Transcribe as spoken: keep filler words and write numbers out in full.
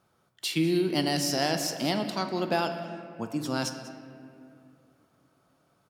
to N S S, and we'll talk a little about what these last